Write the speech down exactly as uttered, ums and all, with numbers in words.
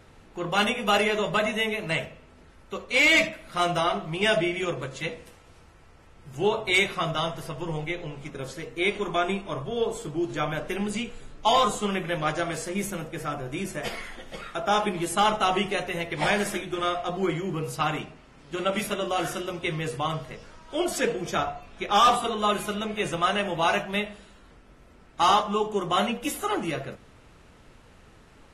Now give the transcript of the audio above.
कुर्बानी की बारी है तो अब्बा जी देंगे, नहीं। तो एक खानदान, मियां बीवी और बच्चे, वो एक खानदान तस्वुर होंगे, उनकी तरफ से एक कुर्बानी। और वो सबूत जामिया तिरमिज़ी और सुनन इब्ने माजा में सही सनद के साथ हदीस है। अता बिन यसार ताबी कहते हैं कि मैंने सैयदुना अबू अयूब अंसारी जो नबी सल्लल्लाहु अलैहि वसल्लम के मेजबान थे, उनसे पूछा कि आप सल्लल्लाहु अलैहि वसल्लम के जमाने मुबारक में आप लोग कुर्बानी किस तरह दिया करते?